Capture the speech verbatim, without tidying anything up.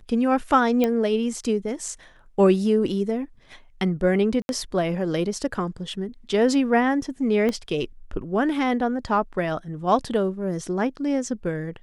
Can your fine young ladies do this? Or you either?" And burning to display her latest accomplishment, Josie ran to the nearest gate, put one hand on the top rail, and vaulted over as lightly as a bird.